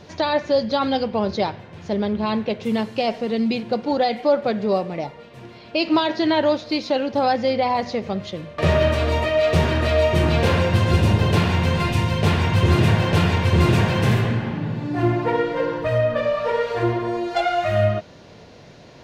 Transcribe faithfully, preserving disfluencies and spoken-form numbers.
Stars Jamnagar પહોંચ્યા. Salman Khan, Katrina Kaif, Ranbir Kapoor airport પર જોવા મળ્યા. એક માર્ચના રોજથી શરૂ થવા જઈ રહ્યા છે ફંક્શન.